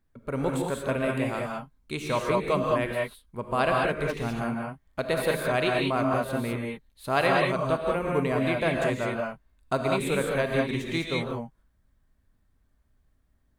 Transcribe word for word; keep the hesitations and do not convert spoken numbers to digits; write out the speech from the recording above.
ਪ੍ਰਮੁੱਖ ਸਕੱਤਰ ਨੇ ਕਿਹਾ ਕਿ ਸ਼ਾਪਿੰਗ ਕੰਪਲੈਕਸ, ਵਪਾਰਕ ਪ੍ਰਤਿਸ਼ਠਾਨਾਂ ਅਤੇ ਸਰਕਾਰੀ ਇਮਾਰਤਾਂ ਸਮੇਤ ਸਾਰੇ ਮਹੱਤਵਪੂਰਨ ਬੁਨਿਆਦੀ ਢਾਂਚੇ ਦਾ ਅਗਨੀ ਸੁਰੱਖਿਆ ਦੀ ਦ੍ਰਿਸ਼ਟੀ ਤੋਂ